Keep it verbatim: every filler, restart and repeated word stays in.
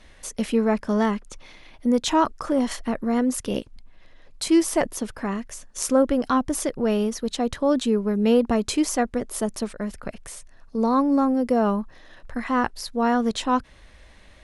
If you recollect, in the chalk cliff at Ramsgate, two sets of cracks, sloping opposite ways, which I told you were made by two separate sets of earthquakes, long, long ago, perhaps while the chalk